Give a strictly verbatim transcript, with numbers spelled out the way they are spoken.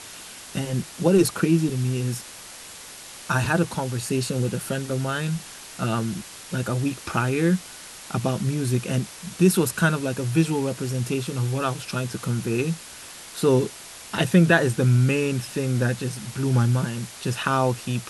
And what is crazy to me is I had a conversation with a friend of mine, um, like a week prior about music, and this was kind of like a visual representation of what I was trying to convey. So I think that is the main thing that just blew my mind, just how he